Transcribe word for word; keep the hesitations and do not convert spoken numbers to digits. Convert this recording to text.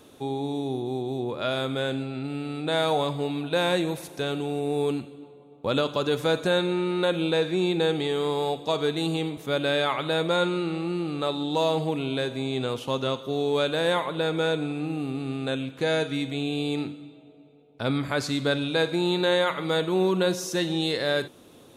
آمنا وهم لا يفتنون ولقد فتنا الذين من قبلهم فليعلمن الله الذين صدقوا وليعلمن الكاذبين أم حسب الذين يعملون السيئات